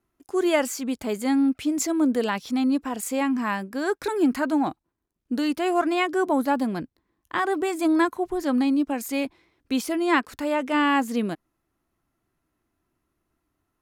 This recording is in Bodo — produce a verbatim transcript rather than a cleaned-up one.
कुरियार सिबिथाइजों फिन सोमोन्दो लाखिनायनि फारसे आंहा गोख्रों हेंथा दङ। दैथायहरनाया गोबाव जादोंमोन, आरो बे जेंनाखौ फोजोबनायनि फारसे बिसोरनि आखुथाया गाज्रिमोन।